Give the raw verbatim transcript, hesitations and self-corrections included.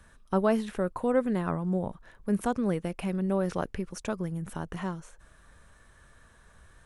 I waited for a quarter of an hour or more, when suddenly there came a noise like people struggling inside the house.